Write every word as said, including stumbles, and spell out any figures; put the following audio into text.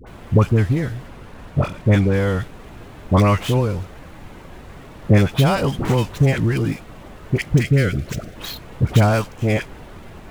but they're here, uh, and they're on our soil. And a child, well, can't really take care of themselves. A child can't